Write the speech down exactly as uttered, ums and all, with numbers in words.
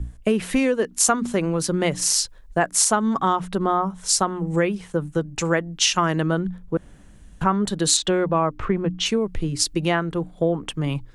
A fear that something was amiss, that some aftermath, some wraith of the dread Chinaman would come to disturb our premature peace began to haunt me.